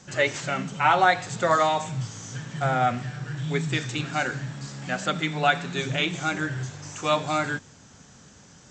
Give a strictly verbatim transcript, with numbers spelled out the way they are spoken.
Take some. I like to start off um, with fifteen hundred. Now some people like to do eight hundred, twelve hundred.